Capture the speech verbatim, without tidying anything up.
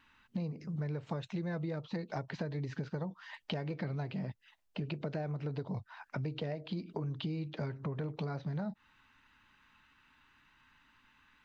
नहीं नहीं, मतलब फर्स्टली मैं अभी आपसे आपके साथ ही डिस्कस कर रहा हूँ कि आगे करना क्या है. क्योंकि पता है मतलब देखो, अभी क्या है कि उनकी टोटल क्लास में ना